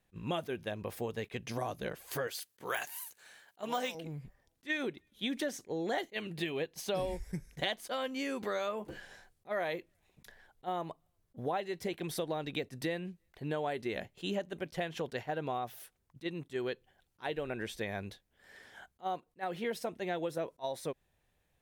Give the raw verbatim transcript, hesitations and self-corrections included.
mothered them before they could draw their first breath. I'm oh. like, dude, you just let him do it, so that's on you, bro. All right. Um, why did it take him so long to get to Din? No idea. He had the potential to head him off, didn't do it. I don't understand. Um, now, here's something I was also